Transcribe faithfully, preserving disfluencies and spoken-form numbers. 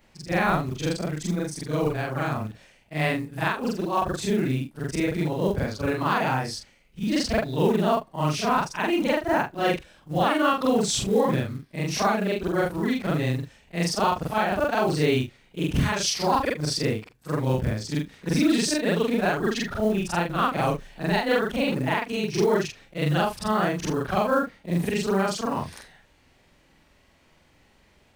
down with just under two minutes to go in that round. And that was the opportunity for Teofimo Lopez. But in my eyes, he just kept loading up on shots. I didn't get that. Like, why not go and swarm him and try to make the referee come in and stop the fight? I thought that was a, a catastrophic mistake from Lopez, dude. Because he was just sitting there looking at that Richard Comey-type knockout, and that never came. And that gave George enough time to recover and finish the round strong.